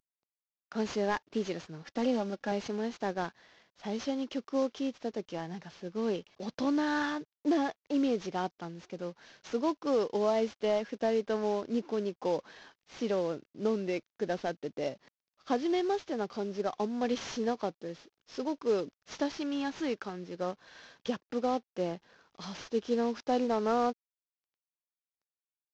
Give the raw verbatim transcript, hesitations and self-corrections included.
今週はティージロスのお二人をお迎えしましたが、最初に曲を聴いてた時はなんかすごい大人なイメージがあったんですけど、すごくお会いして二人ともニコニコ白を飲んでくださってて、初めましてな感じがあんまりしなかったです。すごく親しみやすい感じが、ギャップがあって、あ、素敵なお二人だな